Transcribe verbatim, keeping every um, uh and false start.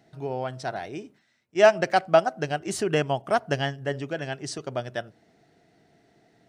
gue wawancarai yang dekat banget dengan isu Demokrat dengan dan juga dengan isu kebangkitan